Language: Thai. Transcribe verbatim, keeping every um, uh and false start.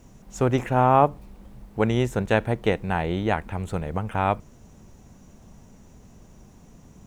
สวัสดีครับวันนี้สนใจแพ็กเกจไหนอยากทำส่วนไหนบ้างครับ